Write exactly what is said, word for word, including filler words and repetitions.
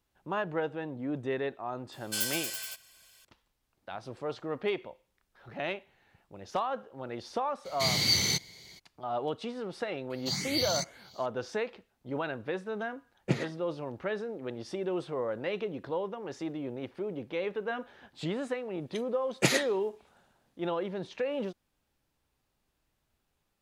My brethren, you did it unto me. That's the first group of people. Okay? When they saw, when they saw, um, uh, well, Jesus was saying, when you see the uh, the sick, you went and visited them. You visit those who are in prison. When you see those who are naked, you clothe them. When you see that you need food, you gave to them. Jesus is saying, when you do those two, you know, even strangers.